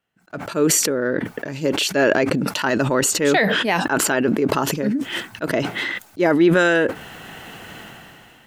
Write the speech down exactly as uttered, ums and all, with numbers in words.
a post or a hitch that I could tie the horse to? Sure, yeah. Outside of the apothecary? Mm-hmm. Okay. Yeah, Riva